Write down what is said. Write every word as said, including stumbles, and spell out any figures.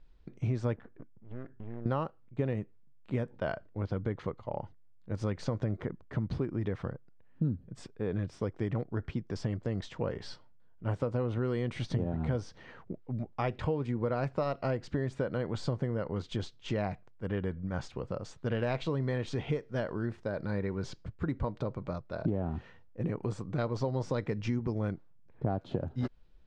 he's like, you're, you're not going to get that with a Bigfoot call. It's like something co- completely different. Hmm. It's and it's like they don't repeat the same things twice. And I thought that was really interesting yeah. because w- I told you what I thought I experienced that night was something that was just jacked, that it had messed with us, that it actually managed to hit that roof that night. It was pretty pumped up about that. Yeah. And it was, that was almost like a jubilant. Gotcha.